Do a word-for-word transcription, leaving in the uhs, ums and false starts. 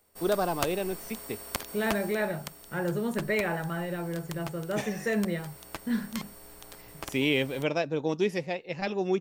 Dura para madera no existe. Claro, claro. A lo sumo se pega la madera, pero si la soldás se incendia. Sí, es, es verdad, pero como tú dices, es algo muy